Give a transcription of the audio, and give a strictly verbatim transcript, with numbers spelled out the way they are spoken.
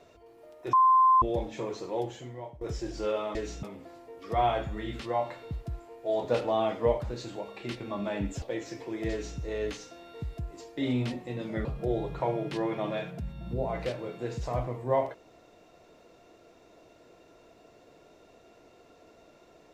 This is one choice of ocean rock. This is, uh, is um, dried reef rock or dead live rock. This is what I keep in my main. Basically is, is it's been in a mirror, all the coral growing on it. What I get with this type of rock